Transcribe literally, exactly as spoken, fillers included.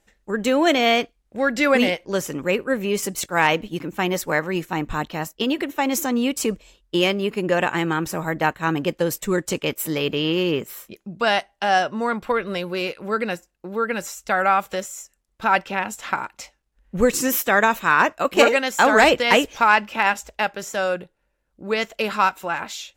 We're doing it. We're doing we, it. Listen, rate, review, subscribe. You can find us wherever you find podcasts. And you can find us on YouTube. And you can go to I mom so hard dot com and get those tour tickets, ladies. But uh, more importantly, we, we're going to we're gonna start off this podcast hot. We're going to start off hot? Okay. We're going to start right. this I... podcast episode with a hot flash.